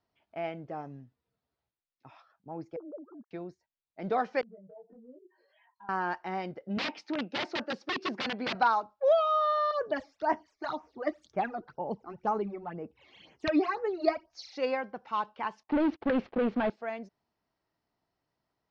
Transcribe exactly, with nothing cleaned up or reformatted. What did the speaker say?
and um, oh, I'm always getting confused. Endorphin. Uh, and next week, guess what the speech is going to be about? Whoa, the selfless chemicals. I'm telling you, Monique. So you haven't yet shared the podcast. Please, please, please, my friends.